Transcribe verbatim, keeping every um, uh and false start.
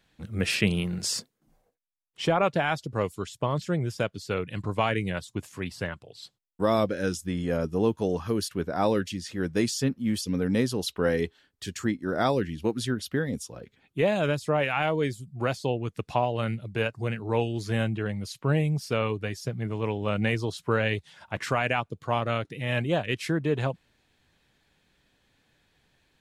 machines. Shout out to Astepro for sponsoring this episode and providing us with free samples. Rob, as the uh, the local host with allergies here, they sent you some of their nasal spray to treat your allergies. What was your experience like? Yeah, that's right. I always wrestle with the pollen a bit when it rolls in during the spring, so they sent me the little uh, nasal spray. I tried out the product, and yeah, it sure did help.